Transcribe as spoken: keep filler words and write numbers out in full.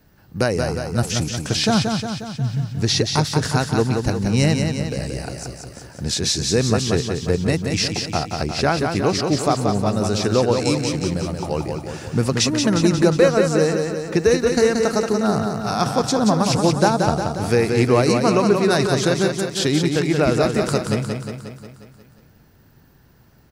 בעיה נפשית קשה, ושאף אחד לא מתעניין בבעיה הזאת. אני חושב שזה מה שבאמת האישה הזאת היא לא שקופה במובן הזה שלא רואים שהיא במלנכוליה. מבקשים ממנו להתגבר על זה כדי לקיים את החתונה. האחות שלה ממש רודה בה, ואילו האמא לא מבינה, היא חושבת שאם היא תגיד לה, אז אל תתחתני.